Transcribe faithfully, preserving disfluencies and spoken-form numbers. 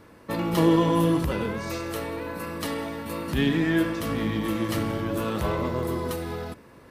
Mauvaise, dear, dear.